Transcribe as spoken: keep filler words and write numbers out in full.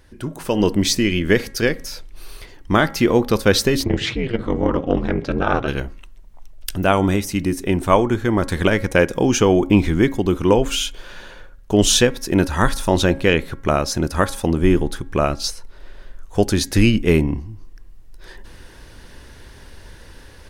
het doek van dat mysterie wegtrekt, maakt hij ook dat wij steeds nieuwsgieriger worden om hem te naderen. En daarom heeft hij dit eenvoudige, maar tegelijkertijd o zo ingewikkelde geloofsconcept in het hart van zijn kerk geplaatst, in het hart van de wereld geplaatst. God is drie-een.